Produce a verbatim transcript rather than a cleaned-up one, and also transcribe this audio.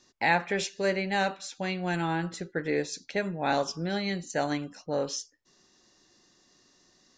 After splitting up, Swain went on to produce Kim Wilde's million-selling Close.